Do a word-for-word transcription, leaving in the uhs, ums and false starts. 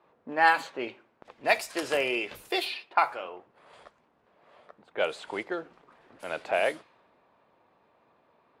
Nasty. Next is a fish taco. It's got a squeaker and a tag.